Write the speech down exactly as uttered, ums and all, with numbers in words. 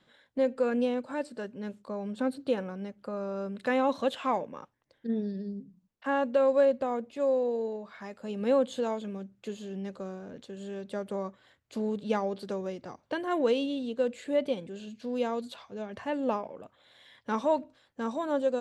那个捏筷子的那个，我们上次点了那个干腰合炒嘛，嗯嗯，它的味道就还可以，没有吃到什么就是那个就是叫做猪腰子的味道。但它唯一一个缺点就是猪腰子炒的有点儿太老了。然后，然后呢，这个